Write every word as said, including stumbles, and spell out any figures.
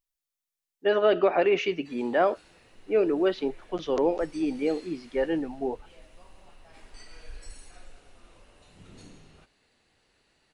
Ladɣa deg uḥric ideg yenna: yiwen n wass n txuẓru ad d-yini i yizgaren mmuh.